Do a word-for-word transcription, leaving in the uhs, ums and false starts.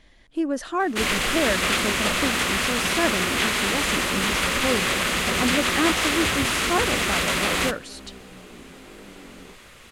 He was hardly prepared for so complete and so sudden an acquiescence in his proposal, and was absolutely startled by it at first.